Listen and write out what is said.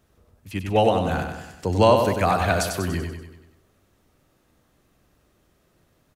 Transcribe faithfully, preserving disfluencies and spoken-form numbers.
if you dwell on that, the love that God has for you.